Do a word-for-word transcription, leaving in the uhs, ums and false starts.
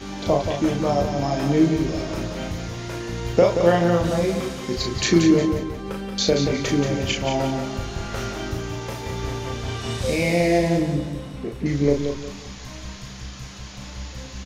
talk to you about my new belt grinder I made. It's a two inch, seventy-two inch long. And if you look